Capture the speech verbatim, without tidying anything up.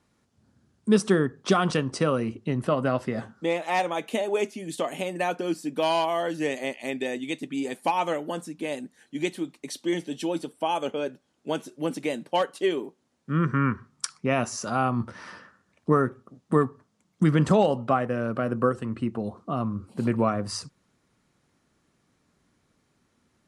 Mister John Gentili in Philadelphia. Man, Adam, I can't wait till you start handing out those cigars and, and, and uh, you get to be a father once again. You get to experience the joys of fatherhood once once again. Part two. Mm-hmm. Yes. Um, we're we're we've been told by the by the birthing people, um, the midwives.